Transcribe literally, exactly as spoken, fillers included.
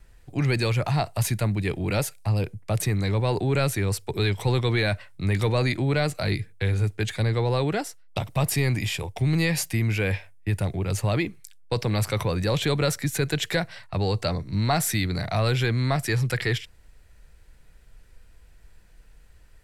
už vedel, že aha, asi tam bude úraz, ale pacient negoval úraz, jeho, spo- jeho kolegovia negovali úraz, aj RZPčka negovala úraz, tak pacient išiel ku mne s tým, že je tam úraz hlavy. Potom naskakovali ďalšie obrázky z cé téčka a bolo tam masívne, ale že masívne, ja som také ešte